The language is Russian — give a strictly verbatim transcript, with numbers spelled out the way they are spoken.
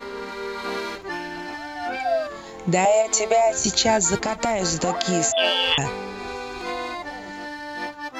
Да я тебя сейчас закатаю за такие с***.